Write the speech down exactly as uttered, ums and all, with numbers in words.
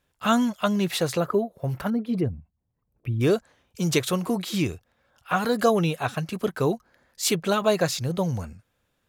आं आंनि फिसाज्लाखौ हमथानो गिदों। बियो इन्जेक्सनखौ गियो आरो गावनि आखान्थिफोरखौ सिबद्लाबायगासिनो दंमोन।